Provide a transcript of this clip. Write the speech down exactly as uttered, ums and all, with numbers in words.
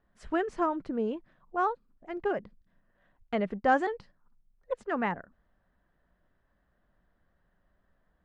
swims home to me, well and good. And if it doesn't, it's no matter.